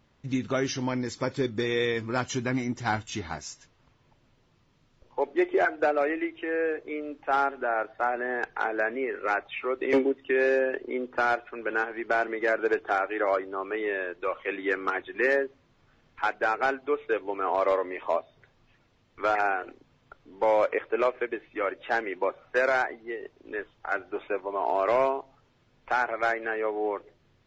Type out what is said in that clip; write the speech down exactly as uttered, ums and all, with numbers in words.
دیدگاه شما نسبت به رد شدن این طرح چی هست؟ خب یکی از دلایلی که این طرح در صحن علنی رد شد این بود که این طرح چون به نحوی برمیگرده به تغییر آیین‌نامه داخلی مجلس، حداقل دو سوم آرا رو میخواست و با اختلاف بسیار کمی با سه رأی از دو سوم آرا طرح رأی نیاورد